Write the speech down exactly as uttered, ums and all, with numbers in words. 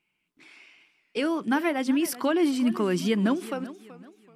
Eu, na verdade, a minha escolha de ginecologia não foi